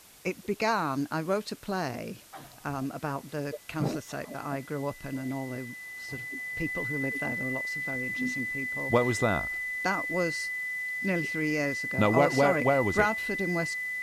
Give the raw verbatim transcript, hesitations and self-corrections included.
it began, I wrote a play um, about the council estate that I grew up in and all the sort of people who lived there. There were lots of very interesting people. Where was that? That was nearly three years ago. No, where, oh, sorry. where, where was Bradford it? Bradford in West